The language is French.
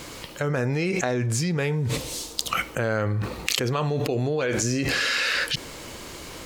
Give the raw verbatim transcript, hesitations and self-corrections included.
un moment donné, elle dit même, euh, quasiment mot pour mot, elle dit